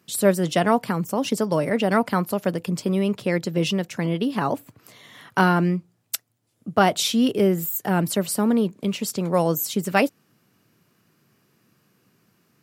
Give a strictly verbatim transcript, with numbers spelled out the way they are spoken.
She serves as general counsel. She's a lawyer, general counsel for the Continuing Care Division of Trinity Health. Um, but she is um, serves so many interesting roles. She's a vice